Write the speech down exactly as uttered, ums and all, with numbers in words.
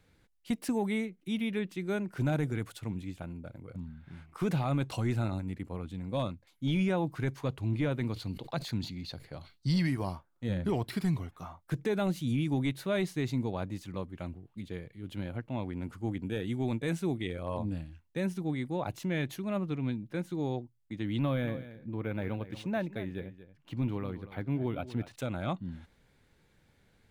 히트곡이 일 위를 찍은 그날의 그래프처럼 움직이지 않는다는 거예요. 음, 음. 그 다음에 더 이상한 일이 벌어지는 건 이 위하고 그래프가 동기화된 것처럼 똑같이 움직이기 시작해요. 이 위와? 예. 이게 어떻게 된 걸까? 그때 당시 이 위 곡이 트와이스의 신곡 What is Love이라는 곡, 이제 요즘에 활동하고 있는 그 곡인데 이 곡은 댄스곡이에요. 네. 댄스곡이고 아침에 출근하면서 들으면 댄스곡 이제 위너의 위너의 노래나 이런 것들 신나니까 이제, 이제 기분 좋으려고 이제 밝은 곡을 아침에 듣잖아요. 음.